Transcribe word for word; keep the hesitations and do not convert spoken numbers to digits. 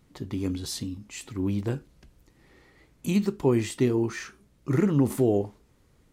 digamos assim, destruída, e depois Deus renovou